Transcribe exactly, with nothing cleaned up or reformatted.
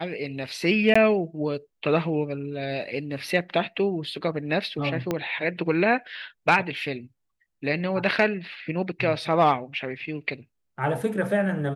حرق النفسية والتدهور ال- النفسية بتاعته والثقة بالنفس ومش اه. عارف ايه والحاجات دي كلها بعد الفيلم، لأن هو دخل في نوبة كده صراع ومش عارف ايه وكده. على فكرة فعلا